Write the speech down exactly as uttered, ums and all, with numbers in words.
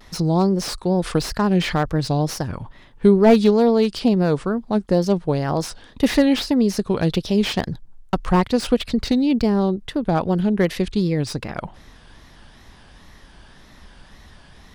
along the school for Scottish harpers also, who regularly came over, like those of Wales, to finish their musical education, a practice which continued down to about one hundred fifty years ago.